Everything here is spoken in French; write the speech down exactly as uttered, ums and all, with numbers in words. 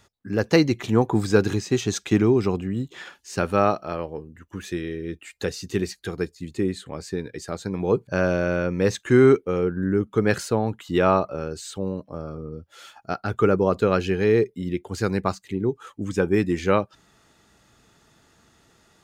la taille des clients que vous adressez chez Skello aujourd'hui, ça va alors du coup, c'est tu tu as cité les secteurs d'activité, ils sont assez ils sont assez nombreux. Heu, mais est-ce que, heu, le commerçant qui a, heu, son, heu, un un collaborateur à gérer, il est concerné par Skello ou vous avez déjà